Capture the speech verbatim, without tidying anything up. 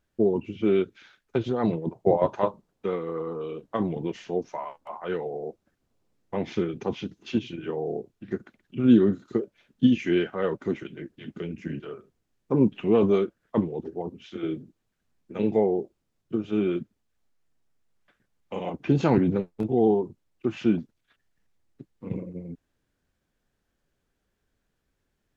过，就是泰式按摩的话，它的按摩的手法还有方式，它是其实有一个就是有一个医学还有科学的一个根据的。他们主要的按摩的话，就是能够就是呃偏向于能够就是嗯